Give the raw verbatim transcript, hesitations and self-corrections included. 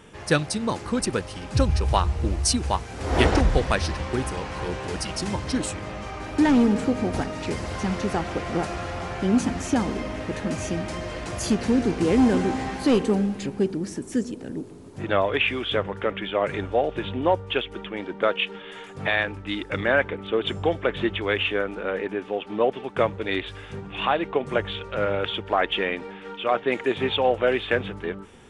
将经贸科技问题政治化、武器化，严重破坏市场规则和国际经贸秩序。滥用出口管制将制造混乱，影响效率和创新。企图堵别人的路，最终只会堵死自己的路。You know, issues several countries are involved is not just between the Dutch and the Americans. So it's a complex situation. Uh, it involves multiple companies, highly complex uh, supply chain. So I think this is all very sensitive.